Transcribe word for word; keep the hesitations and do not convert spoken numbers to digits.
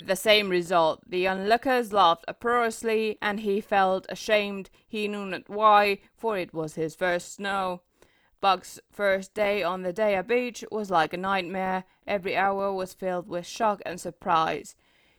the same result. The onlookers laughed uproariously, and he felt ashamed, he knew not why, for it was his first snow. Buck's first day on the Daya beach was like a nightmare. Every hour was filled with shock and surprise.